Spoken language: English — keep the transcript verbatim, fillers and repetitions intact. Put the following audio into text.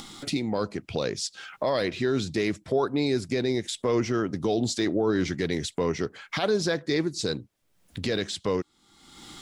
Team marketplace. All right, here's Dave Portnoy is getting exposure. The Golden State Warriors are getting exposure. How does Zach Davidson get exposure?